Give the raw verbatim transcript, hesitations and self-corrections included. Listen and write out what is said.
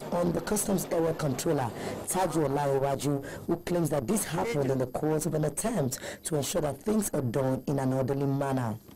On the Customs Area Controller, Tajo Olaiwaju, who claims that this happened in the course of an attempt to ensure that things are done in an orderly manner.